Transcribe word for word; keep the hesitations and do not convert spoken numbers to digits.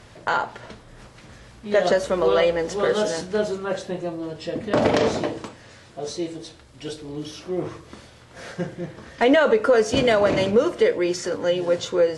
up. Yeah, that's just from a well, layman's well, person. That's, that's the next thing I'm going to check out. I'll see, if, I'll see if it's just a loose screw. I know, because, you know, when they moved it recently, which was